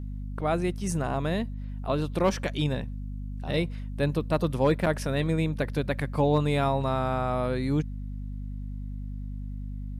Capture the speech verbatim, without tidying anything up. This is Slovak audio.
kvázi je ti známe, ale je to troška iné. Hej? Tento, táto dvojka, ak sa nemýlim, tak to je taká koloniálna juž...